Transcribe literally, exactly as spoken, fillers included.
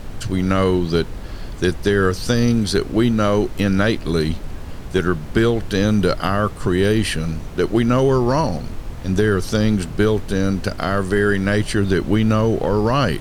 We know that that there are things that we know innately that are built into our creation that we know are wrong. And there are things built into our very nature that we know are right.